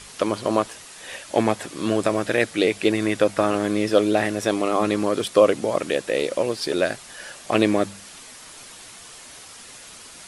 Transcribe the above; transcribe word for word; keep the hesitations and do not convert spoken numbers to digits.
ottamassa omat, omat muutamat repliikkini, niin, tota, noin, niin se oli lähinnä semmoinen animoitu storyboardi, että ei ollut silleen animaatio